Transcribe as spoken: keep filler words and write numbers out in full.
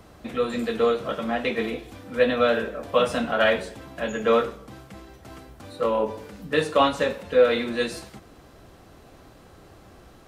closing the doors automatically whenever a person arrives at the door. So this concept uh, uses